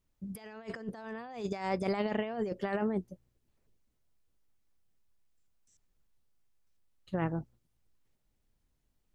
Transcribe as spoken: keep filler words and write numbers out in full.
Ya no me contaba nada y ya, ya le agarré odio, claramente. Claro.